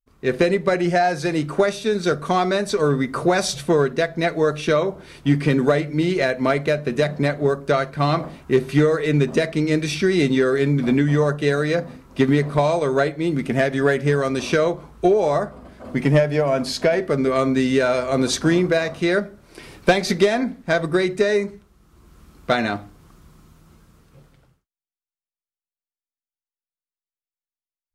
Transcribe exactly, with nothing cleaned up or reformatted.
If anybody has any questions or comments or requests for a D E C Network show, you can write me at mike at the deck network dot com. If you're in the decking industry and you're in the New York area, give me a call or write me. We can have you right here on the show, or we can have you on Skype on the on the uh, on the screen back here. Thanks again. Have a great day. Bye now.